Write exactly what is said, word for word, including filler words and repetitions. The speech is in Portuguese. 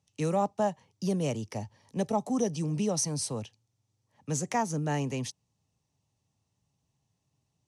Europa e América, na procura de um biosensor. Mas a casa-mãe da investigação